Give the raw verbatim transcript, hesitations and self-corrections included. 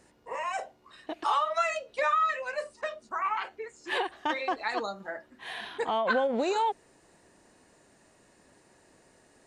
Oh my God, what a surprise. She's great. I love her. uh, well, we all